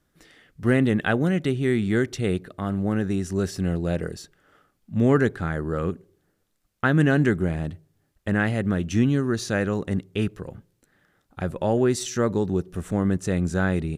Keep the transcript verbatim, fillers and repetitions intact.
Brandon, I wanted to hear your take on one of these listener letters. Mordecai wrote, I'm an undergrad, and I had my junior recital in April. I've always struggled with performance anxiety